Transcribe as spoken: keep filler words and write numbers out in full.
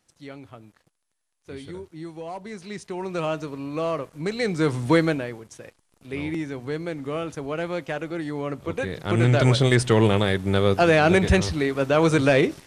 young hunk. So you, you've obviously stolen the hearts of a lot of, millions of women, I would say. Ladies or women, girls, or whatever category you want to put okay. it. Put unintentionally it stolen, and I'd never... Are they unintentionally, but that was a lie.